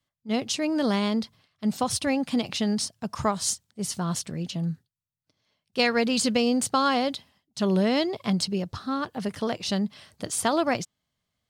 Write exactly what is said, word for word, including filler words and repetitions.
nurturing the land and fostering connections across this vast region. Get ready to be inspired, to learn and to be a part of a collection that celebrates